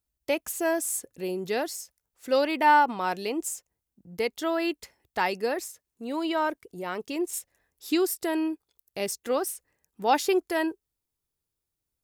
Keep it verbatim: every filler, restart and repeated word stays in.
Texas Rangers, Florida Marlins, Detroit Tigers, New York Yankees, Houston Astros, Washington